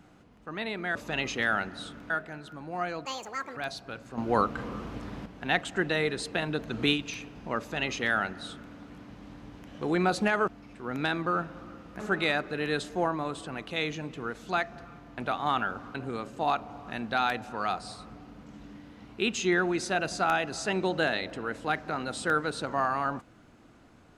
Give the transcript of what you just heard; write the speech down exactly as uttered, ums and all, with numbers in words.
For many Americans, finish errands. Americans, Memorial Day is a welcome respite from work. An extra day to spend at the beach or finish errands. But we must never to remember and forget that it is foremost an occasion to reflect and to honor those who have fought and died for us. Each year we set aside a single day to reflect on the service of our armed